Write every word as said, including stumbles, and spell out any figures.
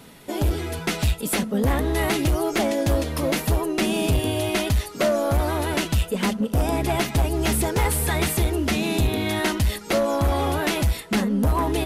Isa ko lang na you will look for me, boy. You had me everything S M S I send him, boy. Man know me